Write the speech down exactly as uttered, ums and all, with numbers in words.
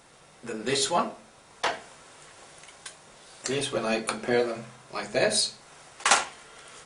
than this one. At least when I compare them like this.